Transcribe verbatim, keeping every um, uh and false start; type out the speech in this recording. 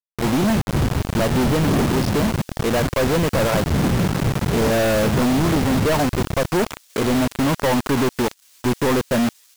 robinet. La deuxième c'est Brusquet et la troisième est à Drake. Et euh, donc nous les impairs on fait trois tours et les nationaux feront que deux tours, deux tours le samedi.